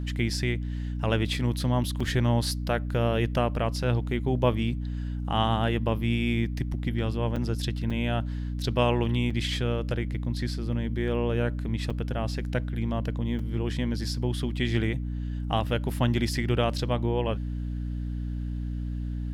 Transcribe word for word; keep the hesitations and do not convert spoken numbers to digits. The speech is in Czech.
casey, ale většinou, co mám zkušenost, tak je ta práce hokejkou baví a je baví ty puky vyhazovat ven ze třetiny a třeba loni, když tady ke konci sezony byl jak Míša Petrásek, tak Klíma, tak oni vyloženě mezi sebou soutěžili a jako fandili si, kdo dá třeba gól.